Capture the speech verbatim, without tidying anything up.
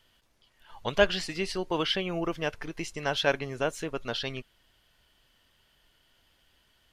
Он также свидетельствовал повышению уровня открытости нашей Организации в отношении